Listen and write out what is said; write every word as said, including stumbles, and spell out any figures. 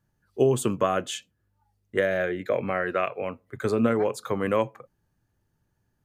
Awesome badge. Yeah, you got to marry that one because I know what's coming up.